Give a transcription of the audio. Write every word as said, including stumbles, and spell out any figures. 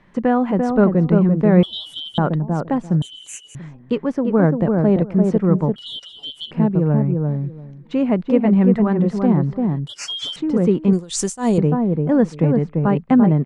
Tibble had spoken to him very about specimen. It was a word that played a considerable vocabulary. She had given him to understand, to see English society illustrated by eminent